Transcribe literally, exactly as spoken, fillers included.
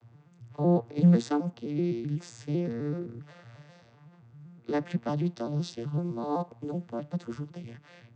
Oh, il me semble qu'il fait euh, la plupart du temps, c'est vraiment, non pas, pas toujours d'ailleurs,